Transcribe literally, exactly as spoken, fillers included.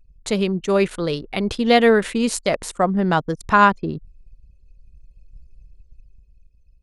to him joyfully, and he led her a few steps from her mother's party.